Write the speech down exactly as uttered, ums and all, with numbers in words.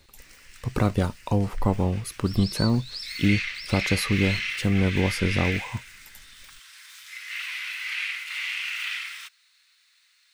Poprawia ołówkową spódnicę i zaczesuje ciemne włosy za ucho.